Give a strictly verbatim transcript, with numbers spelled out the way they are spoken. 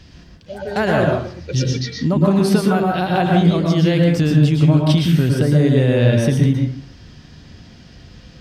Alors, je, donc nous sommes à, à Albi en direct du Grand Kiff, ça y est, c'est le